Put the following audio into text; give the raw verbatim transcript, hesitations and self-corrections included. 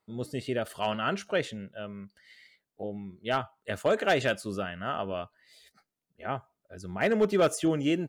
muss nicht jeder Frauen ansprechen, ähm, um ja erfolgreicher zu sein, ne? Aber ja, also meine Motivation, jeden